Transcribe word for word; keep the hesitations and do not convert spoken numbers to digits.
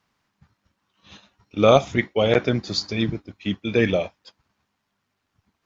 Love required them to stay with the people they loved.